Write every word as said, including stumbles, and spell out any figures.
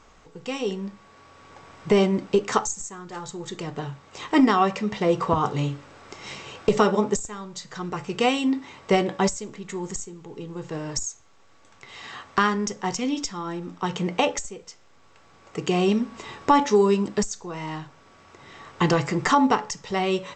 again, then it cuts the sound out altogether. And now I can play quietly. If I want the sound to come back again, then I simply draw the cymbal in reverse. And at any time I can exit the game by drawing a square. And I can come back to play